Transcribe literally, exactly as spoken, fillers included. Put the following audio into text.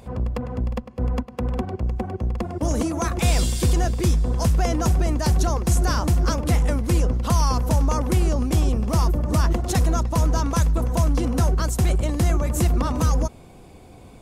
Well, here I am, kicking a beat, up and up in that jump style. I'm getting real hard for my real mean rough ride. Checking up on the microphone, you know I'm spitting lyrics if my mouth.